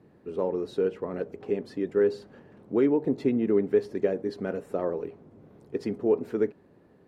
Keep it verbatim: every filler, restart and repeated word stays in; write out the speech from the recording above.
Result of the search warrant at the Campsie address, we will continue to investigate this matter thoroughly. It's important for the